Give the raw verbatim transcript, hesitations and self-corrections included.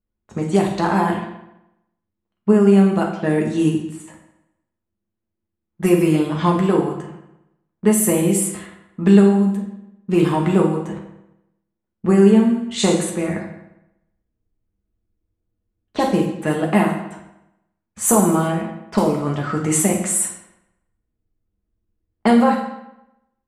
Mitt hjärta är William Butler Yeats. De vill ha blod. Det sägs blod vill ha blod. William Shakespeare. Kapitel ett. Sommar tolvhundrasjuttiosex. En vacker